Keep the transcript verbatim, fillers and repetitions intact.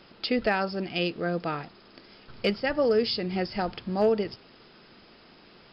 two thousand eight robot. Its evolution has helped mold its